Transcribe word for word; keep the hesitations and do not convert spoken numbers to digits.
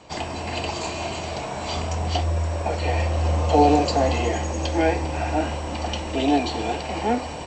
Okay, pull it inside here. Right. Uh-huh. Lean into it. Mm-hmm.